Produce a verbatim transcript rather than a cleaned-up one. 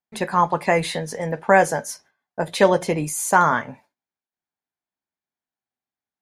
to complications in the presence of Chilatides' sign.